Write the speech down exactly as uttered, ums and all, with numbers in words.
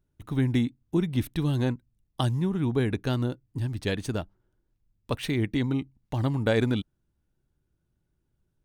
ക്കു വേണ്ടി ഒരു ഗിഫ്റ്റ് വാങ്ങാൻ അഞ്ഞൂറ് രൂപ എടുക്കാന്ന് ഞാൻ വിചാരിച്ചതാ, പക്ഷേ എ.ടി.എമ്മിൽ പണമുണ്ടായിരുന്നില്ല.